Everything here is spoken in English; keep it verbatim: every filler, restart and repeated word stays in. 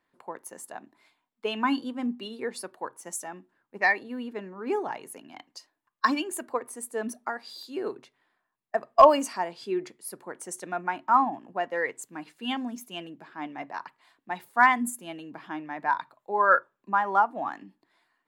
support system. They might even be your support system without you even realizing it. I think support systems are huge. I've always had a huge support system of my own, whether it's my family standing behind my back, my friends standing behind my back, or my loved one.